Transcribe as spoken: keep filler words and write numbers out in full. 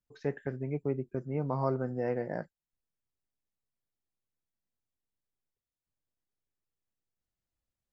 Set कर देंगे, कोई दिक्कत नहीं है, माहौल बन जाएगा यार।